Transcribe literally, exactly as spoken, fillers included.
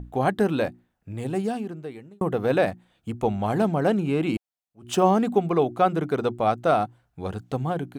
குவார்ட்டர்ல நிலையா இருந்த எண்ணெயோட விலை இப்போ மளமளன்னு ஏறி உச்சாணி கொம்புல உட்கார்ந்திருக்கிறத பார்த்தா வருத்தமா இருக்கு.